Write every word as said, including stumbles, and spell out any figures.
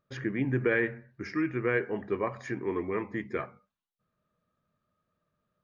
fleske wyn derby beslute wy om te wachtsjen oan in moarn tiid ta.